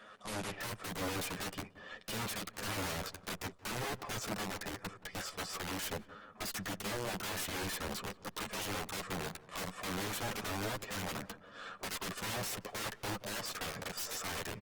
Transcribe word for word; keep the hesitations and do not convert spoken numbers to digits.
already have for the Bolsheviki, Ginchut realized that the only possibility of a peaceful solution was to begin negotiations with the provisional government for the formation of a new cabinet, which would fully support and bolster of society.